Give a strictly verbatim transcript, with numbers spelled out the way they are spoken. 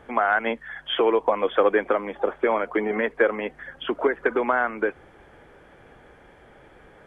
umani solo quando sarò dentro l'amministrazione, quindi mettermi su queste domande